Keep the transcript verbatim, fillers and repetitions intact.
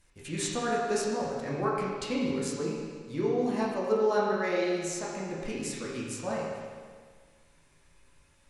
If you start at this moment and work continuously, you'll have a little under a second apiece for each slave.